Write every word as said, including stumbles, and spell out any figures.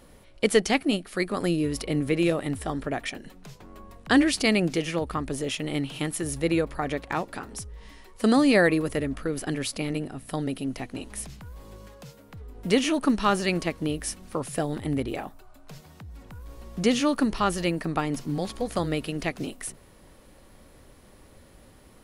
It's a technique frequently used in video and film production. Understanding digital composition enhances video project outcomes. Familiarity with it improves understanding of filmmaking techniques. Digital compositing techniques for film and video. Digital compositing combines multiple filmmaking techniques.